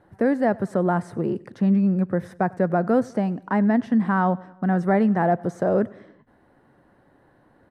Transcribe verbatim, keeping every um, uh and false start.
Thursday episode last week, Changing Your Perspective About Ghosting, I mentioned how when I was writing that episode,